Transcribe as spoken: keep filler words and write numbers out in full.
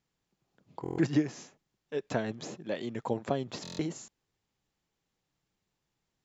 gorgeous at times like in a confined space